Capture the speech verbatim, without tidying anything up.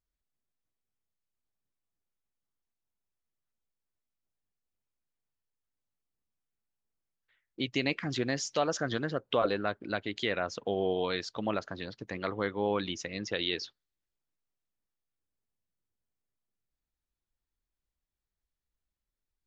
Y tiene canciones, todas las canciones actuales, la, la que quieras, o es como las canciones que tenga el juego licencia y eso.